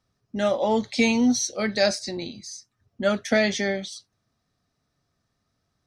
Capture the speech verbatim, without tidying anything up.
No old kings or destinies, no treasures.